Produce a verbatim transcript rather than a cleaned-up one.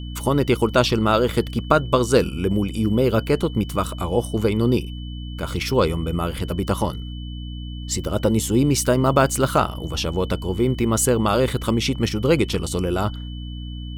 לבחון את יכולתה של מערכת כיפת ברזל למול איומי רקטות מטווח ארוך ובינוני, כך אישרו היום במערכת הביטחון. סדרת הניסויים הסתיימה בהצלחה, ובשבועות הקרובים תימסר מערכת חמישית משודרגת של הסוללה,